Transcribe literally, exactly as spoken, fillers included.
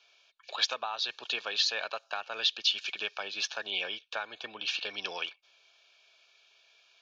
Questa base poteva essere adattata alle specifiche dei paesi stranieri tramite modifiche minori.